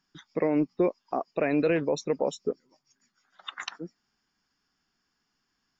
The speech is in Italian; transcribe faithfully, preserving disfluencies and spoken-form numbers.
pronto a prendere il vostro posto.